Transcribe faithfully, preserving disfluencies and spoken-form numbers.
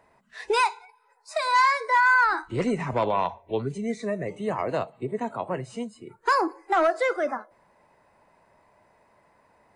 你，亲爱的，别理他，宝宝，我们今天是来买 D R 的，别被他搞坏了心情。嗯，那我最贵的。